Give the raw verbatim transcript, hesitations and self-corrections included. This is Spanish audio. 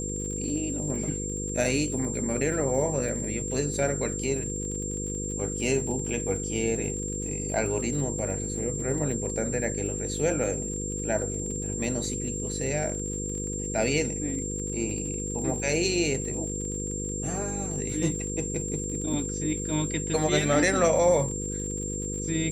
Y no, no. Ahí como que me abrieron los ojos, digamos. Yo puedo usar cualquier cualquier bucle, cualquier este, algoritmo para resolver el problema. Lo importante era que lo resuelva. Claro que mientras menos cíclico sea, está bien. Sí. Y como que ahí este, uh, ah, sí. como que sí, como que te como que se me abrieron los ojos. Sí.